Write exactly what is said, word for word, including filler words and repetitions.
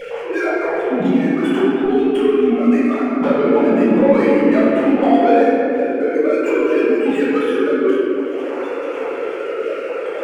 L'approfondire questo punto rimaneva da quel di poi gli altri nove, per maggior che non ti sia appassionato.